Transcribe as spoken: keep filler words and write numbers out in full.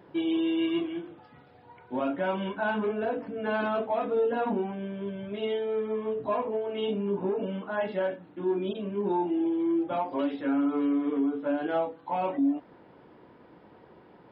وكم أهلكنا قبلهم من قرن هم أشد منهم بطشا فنقبوا